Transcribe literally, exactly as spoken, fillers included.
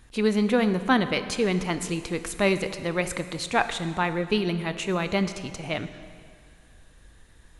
She was enjoying the fun of it too intensely to expose it to the risk of destruction by revealing her true identity to him.